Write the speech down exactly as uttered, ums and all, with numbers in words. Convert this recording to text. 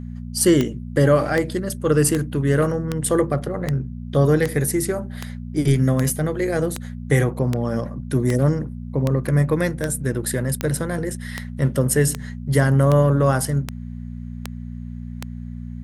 Sí, pero hay quienes, por decir, tuvieron un solo patrón en todo el ejercicio y no están obligados, pero como tuvieron, como lo que me comentas, deducciones personales, entonces ya no lo hacen